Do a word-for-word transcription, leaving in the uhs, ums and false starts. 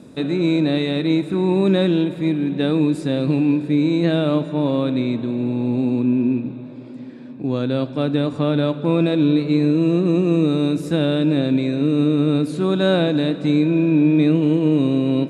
الذين يرثون الفردوس هم فيها خالدون ولقد خلقنا الإنسان من سلالة من